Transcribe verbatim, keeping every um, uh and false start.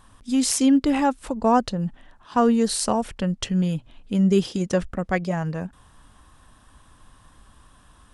You seem to have forgotten how you softened to me in the heat of propaganda.